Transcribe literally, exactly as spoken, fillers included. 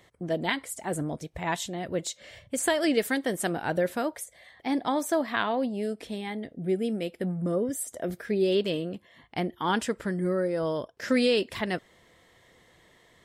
the next as a multi-passionate, which is slightly different than some other folks, and also how you can really make the most of creating an entrepreneurial, create kind of